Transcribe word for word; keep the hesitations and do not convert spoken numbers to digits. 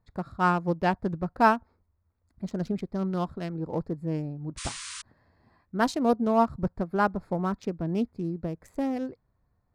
ככה עבודת הדבקה, יש אנשים שיותר נוח להם לראות את זה מודפס. מה שמאוד נוח בטבלה בפורמט שבניתי באקסל,